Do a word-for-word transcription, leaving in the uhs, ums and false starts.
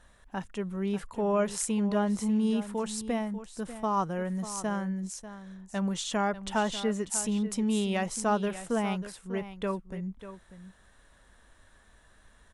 After brief course seemed unto me forspent the father and the sons, and with sharp tushes it seemed to me I saw their flanks ripped open.